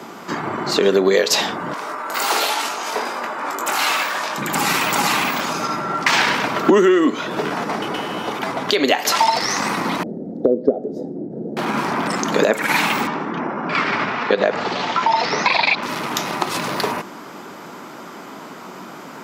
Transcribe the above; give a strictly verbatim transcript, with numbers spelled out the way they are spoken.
It's really weird. Woohoo! Give me that. Don't drop it. Good up. Good up.